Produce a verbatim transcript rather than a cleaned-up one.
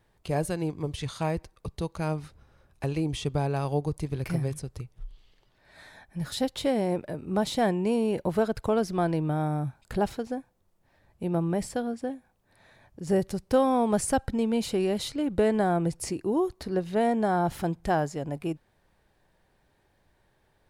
כי אז אני ממשיכה את אותו קו אלים שבא להרוג אותי ולקבץ אותי. אני חושבת שמה שאני עוברת כל הזמן עם הקלף הזה, עם המסר הזה, זה את אותו מסע פנימי שיש לי בין המציאות לבין הפנטזיה, נגיד.